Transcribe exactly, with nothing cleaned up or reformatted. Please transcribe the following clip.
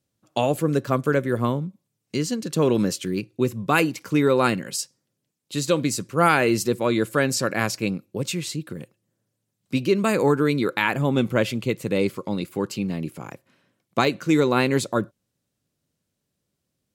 all from the comfort of your home, isn't a total mystery with Byte clear aligners. Just don't be surprised if all your friends start asking, what's your secret? Begin by ordering your at-home impression kit today for only fourteen ninety-five dollars. Byte clear aligners are